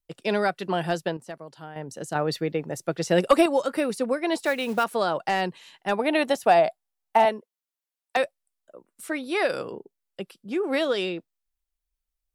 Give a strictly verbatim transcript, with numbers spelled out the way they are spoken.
like, interrupted my husband several times as I was reading this book to say, like, okay, well, okay, so we're going to start eating buffalo and and we're going to do it this way. And I, for you, like, you really